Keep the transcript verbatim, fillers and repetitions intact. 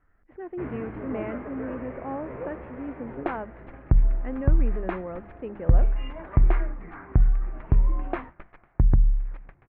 There's nothing due to a man whom we have all such reason to love, and no reason in the world to think ill of.